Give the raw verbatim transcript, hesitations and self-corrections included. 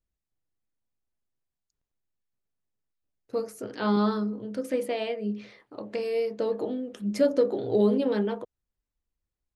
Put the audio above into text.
Thuốc s- ờ, thuốc xây xe thì ok, tôi cũng trước tôi cũng uống nhưng mà nó